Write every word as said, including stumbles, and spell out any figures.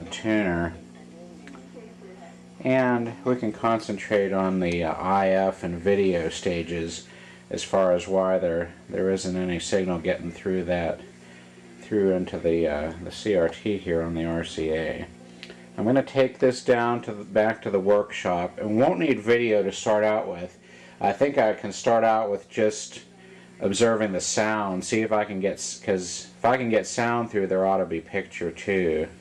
tuner, and we can concentrate on the uh, I F and video stages as far as why there there isn't any signal getting through that through into the uh, the C R T here on the R C A. I'm going to take this down to the, back to the workshop, and won't need video to start out with. I think I can start out with just observing the sound, see if I can get, because if I can get sound through, there ought to be picture too.